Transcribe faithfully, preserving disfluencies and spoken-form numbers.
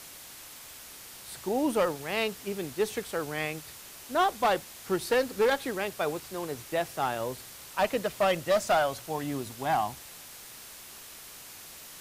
Schools are ranked, even districts are ranked, not by percent, they're actually ranked by what's known as deciles. I could define deciles for you as well.